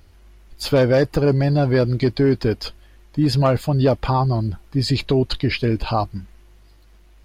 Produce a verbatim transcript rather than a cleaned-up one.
Zwei weitere Männer werden getötet, diesmal von Japanern, die sich totgestellt haben.